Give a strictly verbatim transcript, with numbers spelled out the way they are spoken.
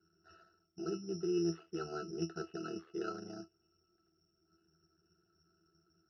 Мы внедрили схему микрофинансирования.